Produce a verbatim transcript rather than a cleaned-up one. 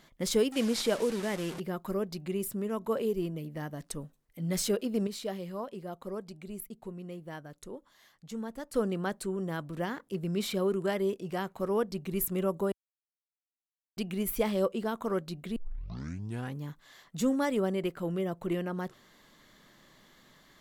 Nacio ithimi cia ũrugarĩ igakorwo degrees mĩrongo ĩrĩ na ithathatũ. Nacio ithimi cia heho igakorwo degrees ikũmi na ithathatũ. Jumatatũ nĩ matu na mbura, ithimi cia ũrugarĩ igakorwo degrees mĩrongo degrees cia heho igakorwo degree nyanya. Juma riũa nĩ rĩkaumĩra kũrĩ ona matu